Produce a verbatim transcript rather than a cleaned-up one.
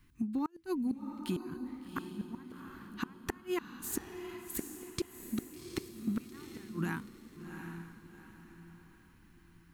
ᱵᱚᱞ ᱫᱚ ᱜᱩᱰ ᱜᱮᱭᱟ ᱦᱟᱨᱛᱟ ᱨᱮᱭᱟᱜ ᱵᱮᱱᱟᱣ ᱡᱟᱹᱨᱩᱲᱟ।